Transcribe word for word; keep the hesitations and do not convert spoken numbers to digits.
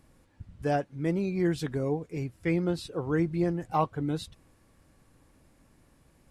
that many years ago a famous Arabian alchemist